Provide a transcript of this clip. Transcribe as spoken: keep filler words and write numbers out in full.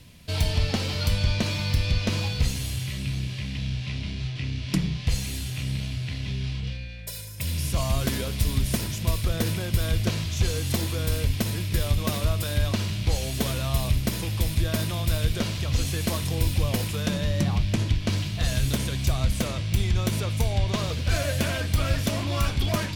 Salut à tous, je m'appelle Mehmet, j'ai trouvé une pierre noire à la mer. Bon voilà, faut qu'on me vienne en aide, car je sais pas trop quoi en faire. Elle ne se casse, ni ne se fondre, et elle pèse au moins trois